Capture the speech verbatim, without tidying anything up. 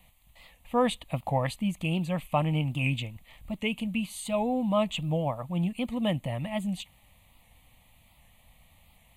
First, of course, these games are fun and engaging, but they can be so much more when you implement them as instructions.